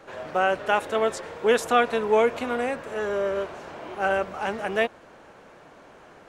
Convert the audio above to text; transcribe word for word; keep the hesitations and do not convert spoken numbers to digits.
But afterwards, we started working on it, uh, um, and, and then